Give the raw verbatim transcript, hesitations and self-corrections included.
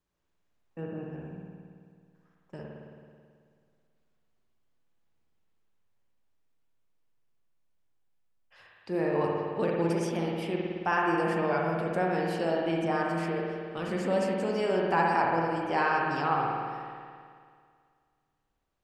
对对对对，对，我我我之前去巴黎的时候，然后就专门去了那家，就是好像是说是周杰伦打卡过的那家米奥。